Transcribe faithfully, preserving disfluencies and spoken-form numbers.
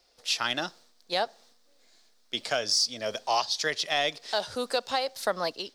China. Yep. Because, you know, the ostrich egg. A hookah pipe from like eight